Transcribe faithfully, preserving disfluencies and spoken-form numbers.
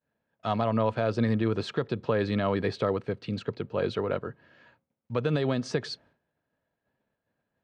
Um, I don't know if it has anything to do with the scripted plays, you know, they start with fifteen scripted plays or whatever. But then they went six